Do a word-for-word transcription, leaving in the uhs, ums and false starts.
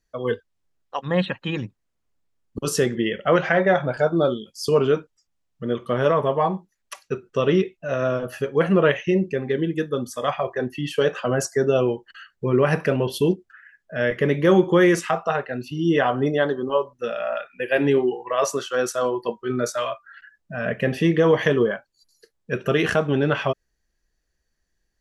اول. طب ماشي، احكي لي. بص يا كبير، اول حاجه احنا خدنا السوبر جيت من القاهره طبعا. الطريق آه، في- واحنا رايحين كان جميل جدا بصراحه، وكان فيه شويه حماس كده و- والواحد كان مبسوط. آه، كان الجو كويس، حتى كان فيه عاملين يعني بنقعد آه، نغني ورقصنا شويه سوا وطبلنا سوا. آه، كان فيه جو حلو يعني. الطريق خد مننا حوالي